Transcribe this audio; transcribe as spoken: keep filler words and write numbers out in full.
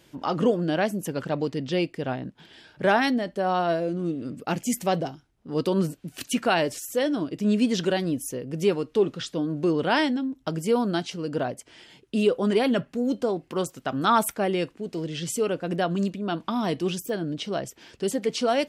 Огромная разница, как работает Джейк и Райан. Райан — это ну, артист-вода. Вот он втекает в сцену, и ты не видишь границы, где вот только что он был Райаном, а где он начал играть. И он реально путал просто там нас, коллег, путал режиссера, когда мы не понимаем, а, это уже сцена началась. То есть это человек,